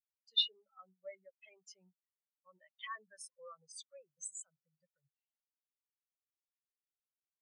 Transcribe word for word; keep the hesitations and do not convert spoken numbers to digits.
competition on where you're painting on a canvas or on a screen. This is something different.